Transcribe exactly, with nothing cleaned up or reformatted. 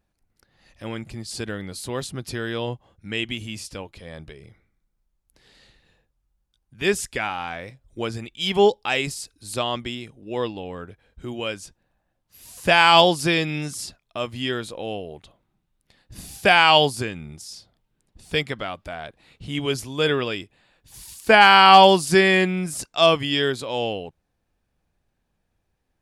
And when considering the source material, maybe he still can be. This guy was an evil ice zombie warlord who was thousands of years old. Thousands. Think about that. He was literally thousands of years old.